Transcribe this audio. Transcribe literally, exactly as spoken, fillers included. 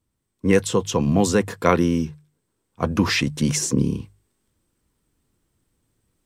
Něco, co mozek kalí a duši tísní.